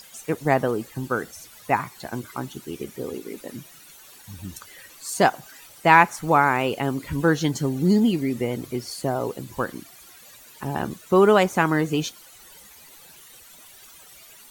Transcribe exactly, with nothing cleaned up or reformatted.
it readily converts back to unconjugated bilirubin. Mm-hmm. So that's why um, conversion to lumirubin is so important. Um, photoisomerization